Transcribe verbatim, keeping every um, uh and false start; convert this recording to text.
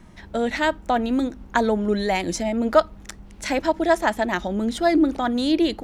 เออถ้าตอนนี้มึงอารมณ์รุนแรงอยู่ใช่ไหมมึงก็ใช้พระพุทธศาสนาของมึงช่วยมึงตอนนี้ดิ